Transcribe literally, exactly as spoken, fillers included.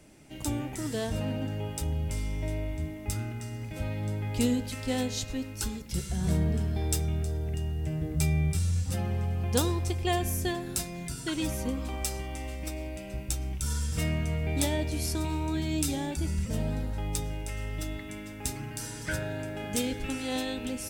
Concombre que tu caches, petite Anne, dans tes classes de lycée. Y a du sang et y a des pleurs, des premières blessures.